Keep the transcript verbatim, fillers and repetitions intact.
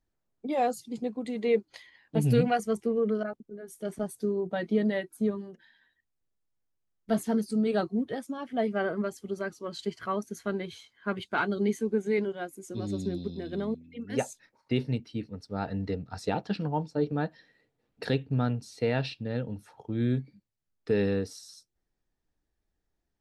Ja, das finde ich eine gute Idee. Hast du Mhm. irgendwas, was du, wo du sagen würdest, das hast du bei dir in der Erziehung, was fandest du mega gut erstmal? Vielleicht war da irgendwas, wo du sagst, boah, das sticht raus, das fand ich, habe ich bei anderen nicht so gesehen oder das ist irgendwas, was mir gut in Erinnerung geblieben Ja, ist. definitiv. Und zwar in dem asiatischen Raum, sag ich mal, kriegt man sehr schnell und früh das